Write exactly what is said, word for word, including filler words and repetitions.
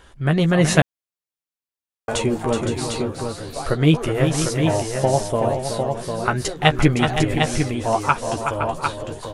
Many, many thanks. Two brothers, two brothers. Prometheus, Prometheus, or forethought, and Epimetheus, or afterthought.